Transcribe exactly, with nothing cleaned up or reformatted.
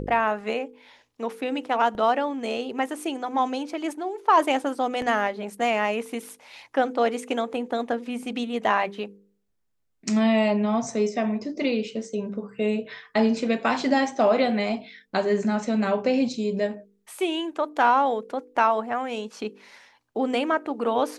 pra ver no filme que ela adora o Ney, mas assim, normalmente eles não fazem essas homenagens, né, a esses cantores que não têm tanta visibilidade. É, nossa, isso é muito triste, assim, porque a gente vê parte da história, né, às vezes nacional, perdida. Sim, total, total, realmente. O Ney Matogrosso